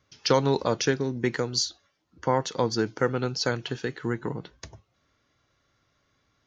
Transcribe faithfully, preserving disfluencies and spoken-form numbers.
Each journal article becomes part of the permanent scientific record.